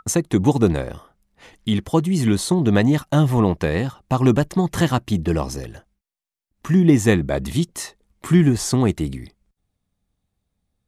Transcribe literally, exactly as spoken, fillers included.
insectes bourdonneurs. Ils produisent le son de manière involontaire par le battement très rapide de leurs ailes. Plus les ailes battent vite, plus le son est aigu.